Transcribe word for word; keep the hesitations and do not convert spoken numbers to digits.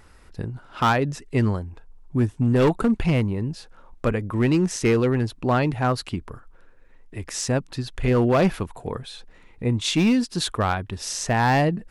hides inland, with no companions but a grinning sailor and his blind housekeeper, except his pale wife, of course, and she is described as sad,